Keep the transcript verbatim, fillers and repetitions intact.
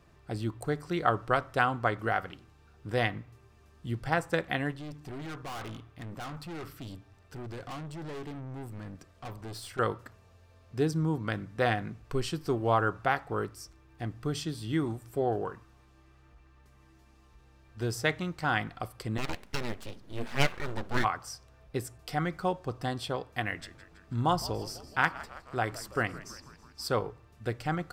as you quickly are brought down by gravity. Then, you pass that energy through your body and down to your feet through the undulating movement of the stroke. This movement then pushes the water backwards and pushes you forward. The second kind of kinetic energy you have in the box is chemical potential energy. Muscles act like springs, so the chemical